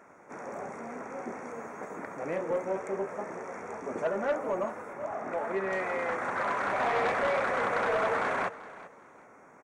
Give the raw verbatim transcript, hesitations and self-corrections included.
Daniel, ¿vos sabés qué busca? ¿Lo echaron algo o no? No, viene...